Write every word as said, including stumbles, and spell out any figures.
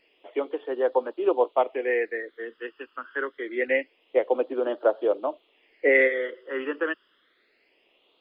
acción que se haya cometido por parte de, de, de, de ese extranjero que viene, que ha cometido una infracción, ¿no? Eh, evidentemente,